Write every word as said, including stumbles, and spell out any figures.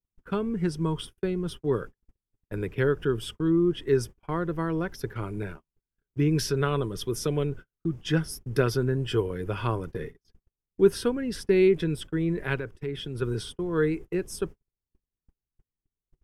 come his most famous work, and the character of Scrooge is part of our lexicon now, being synonymous with someone who just doesn't enjoy the holidays. With so many stage and screen adaptations of this story, it's